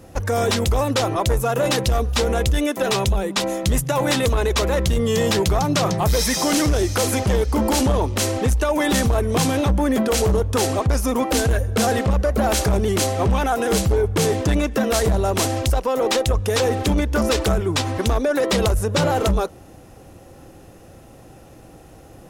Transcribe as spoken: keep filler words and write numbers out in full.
Ka Uganda, apeza renye champion I tingi tenga mic. Mister Willie man ikoda tingi Uganda. Apezi kunyuna ikazike kukumo. Mister Willie man mama ngabuni tomoroto. Apezi rukere, dali babeta kani. Amwana newepepe, tingi tenga yalama. Sapalo geto kere, itumi toze kalu. Mamele kela zibela rama.